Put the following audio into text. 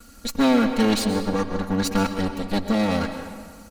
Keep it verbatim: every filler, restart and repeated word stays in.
Esta que es el que va a ocurrir con esta etiqueta.